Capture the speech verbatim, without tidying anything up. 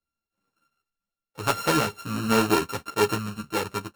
Efallai lot yn newid ac bod yn mynd i gerdded y